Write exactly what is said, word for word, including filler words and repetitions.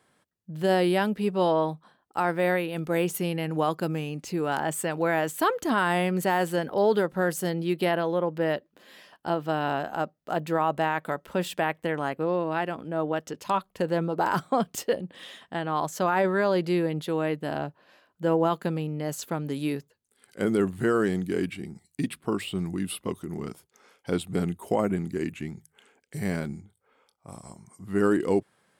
The young people are very embracing and welcoming to us, and whereas sometimes as an older person, you get a little bit of a a a drawback or pushback. They're like, "Oh, I don't know what to talk to them about," and and all. So I really do enjoy the the welcomingness from the youth. And they're very engaging. Each person we've spoken with has been quite engaging and um, very open.